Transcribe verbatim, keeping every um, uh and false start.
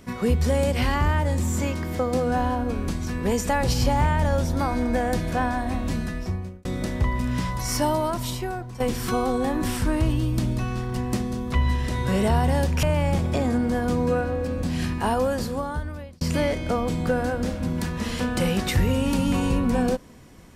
We played hide and seek for hours, raised our shadows among the pines. So offshore, playful and free, without a care in the world. I was one rich little girl, daydreamer.